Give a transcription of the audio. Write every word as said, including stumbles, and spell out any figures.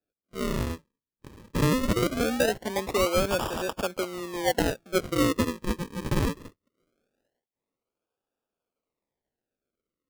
Come into awareness and just something like that.